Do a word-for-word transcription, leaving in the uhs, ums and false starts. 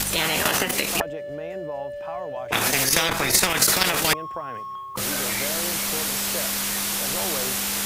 Project may involve power washing. Exactly. So it's kind of like priming. These are very important steps. As always,